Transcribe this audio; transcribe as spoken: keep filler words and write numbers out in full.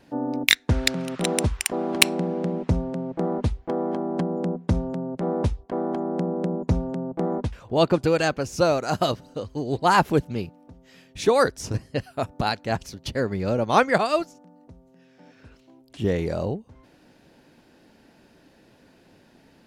Welcome to an episode of Laugh With Me Shorts, a podcast with Jeremy Odom. I'm your host, J O.